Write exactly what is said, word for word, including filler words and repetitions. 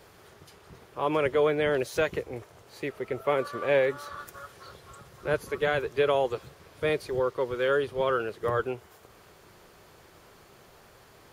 I'm going to go in there in a second and see if we can find some eggs. That's the guy that did all the fancy work over there. He's watering his garden.